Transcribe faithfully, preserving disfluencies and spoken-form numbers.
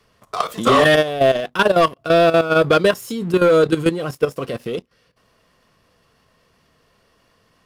Ah, putain. Yeah. Alors, euh, bah merci de, de venir à cet instant café.